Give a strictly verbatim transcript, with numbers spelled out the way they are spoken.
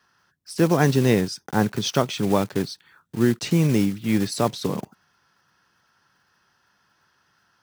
Civil engineers and construction workers routinely view the subsoil